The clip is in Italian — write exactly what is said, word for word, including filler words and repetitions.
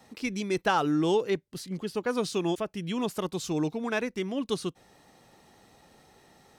anche di metallo, e in questo caso sono fatti di uno strato solo, come una rete molto sottile.